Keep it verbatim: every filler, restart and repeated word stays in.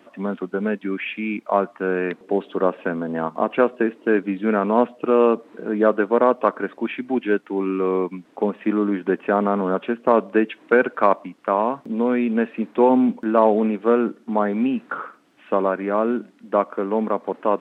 Departamentul de Mediu și alte posturi asemenea. Aceasta este viziunea noastră. E adevărat, a crescut și bugetul Consiliului Județean anul acesta, deci per capita noi ne situăm la un nivel mai mic salarial dacă luăm raportat